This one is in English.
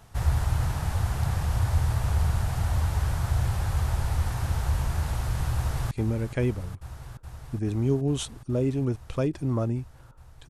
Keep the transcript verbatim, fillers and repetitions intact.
in Maracaibo, with his mules laden with plate and money, to